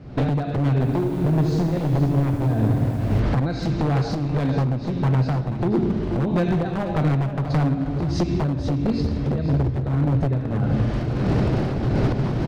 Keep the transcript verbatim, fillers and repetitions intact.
yang tidak benar itu mestinya diberi penghargaan, karena situasi dan kondisi pada saat itu oh, dia tidak mau karena ada paksaan fisik dan psikis dia memberi keterangan tidak benar.